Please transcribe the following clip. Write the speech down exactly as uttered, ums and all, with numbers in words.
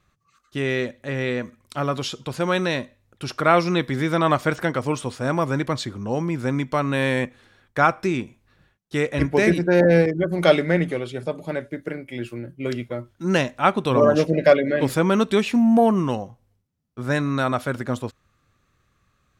Και, ε, αλλά το, το θέμα είναι, τους κράζουν επειδή δεν αναφέρθηκαν καθόλου στο θέμα, δεν είπαν συγγνώμη, δεν είπαν ε, κάτι. Και υποτίθεται τέλει... νιώθουν καλυμμένοι κιόλας για αυτά που είχαν πει πριν κλείσουν, λογικά. Ναι, άκου τώρα όμως. Το θέμα είναι ότι όχι μόνο δεν αναφέρθηκαν στο θέμα,